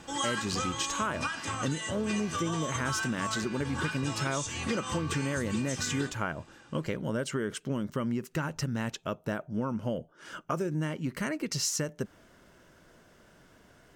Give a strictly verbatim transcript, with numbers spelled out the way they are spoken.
edges of each tile. And the only thing that has to match is that whenever you pick a new tile, you're going to point to an area next to your tile. Okay, well, that's where you're exploring from. You've got to match up that wormhole. Other than that, you kind of get to set the